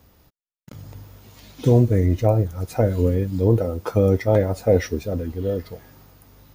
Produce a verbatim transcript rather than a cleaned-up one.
东北章芽菜为龙胆科章芽菜属下的一个种。